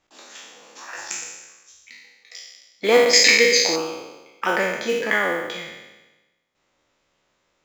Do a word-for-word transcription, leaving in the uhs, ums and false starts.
Лента Трубецкой: «Огоньки» караоке.